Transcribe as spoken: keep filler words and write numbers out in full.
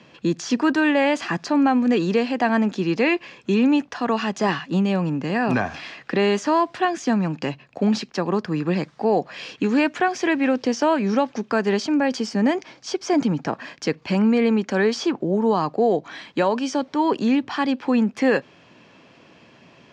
이 지구둘레의 사천만 분의 일에 해당하는 길이를 일 미터로 하자 이 내용인데요. 네. 그래서 프랑스 혁명 때 공식적으로 도입을 했고 이후에 프랑스를 비롯해서 유럽 국가들의 신발 치수는 십 센티미터, 즉 백 밀리미터를 십오로 하고 여기서 또 일팔이 포인트.